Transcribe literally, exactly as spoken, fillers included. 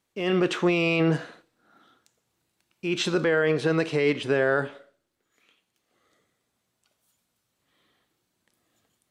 in between each of the bearings in the cage there.